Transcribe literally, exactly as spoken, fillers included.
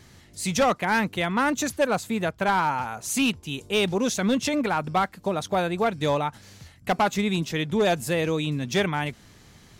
Si gioca anche a Manchester la sfida tra City e Borussia Mönchengladbach, con la squadra di Guardiola capace di vincere due a zero in Germania.